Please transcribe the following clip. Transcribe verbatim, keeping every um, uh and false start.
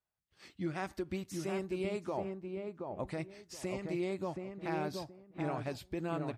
You have to beat you San Diego. San Diego. Okay? San okay. Diego San Diego has, you know, has been on the